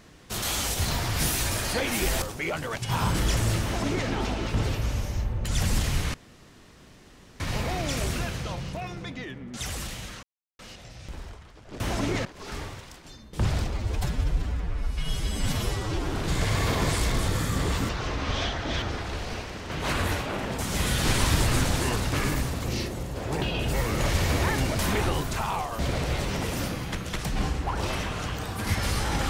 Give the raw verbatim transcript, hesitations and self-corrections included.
Radiator be under attack. Here now. Oh, let the fun begin. Here. Middle tower.